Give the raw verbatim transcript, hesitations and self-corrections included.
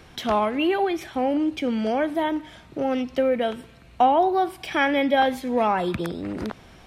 Ontario is home to more than one-third of all of Canada's ridings.